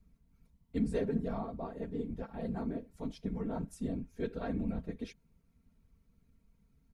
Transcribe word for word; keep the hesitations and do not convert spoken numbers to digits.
Im selben Jahr war er wegen der Einnahme von Stimulantien für drei Monate gesperrt.